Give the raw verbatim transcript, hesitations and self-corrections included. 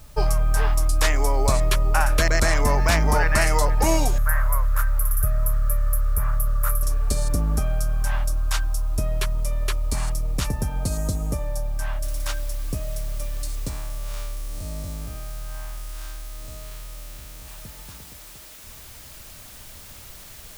Bang roll up. Bang bang roll, bang roll, bang roll. Ooh.